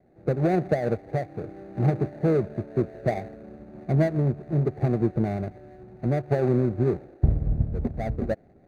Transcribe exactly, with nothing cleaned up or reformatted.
that won't bow to pressure and has the courage to speak facts. And that means independent economics. And that's why we need you.